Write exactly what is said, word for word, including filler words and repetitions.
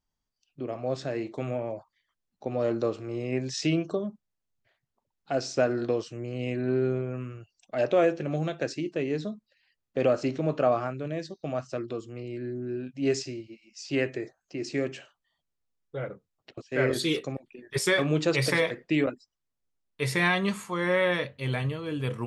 Duramos ahí como, como del dos mil cinco hasta el dos mil. Allá todavía tenemos una casita y eso, pero así como trabajando en eso, como hasta el dos mil diecisiete, dieciocho. Claro, claro, Entonces, sí. como que son Ese, muchas ese, perspectivas. ese año fue el año del derrumbe